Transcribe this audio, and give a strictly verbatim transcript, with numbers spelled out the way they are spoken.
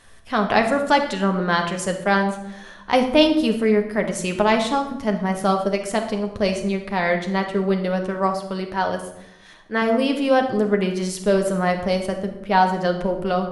Count, I've reflected on the matter, said Franz. I thank you for your courtesy, but I shall content myself with accepting a place in your carriage and at your window at the Rospoli Palace, and I leave you at liberty to dispose of my place at the Piazza del Popolo.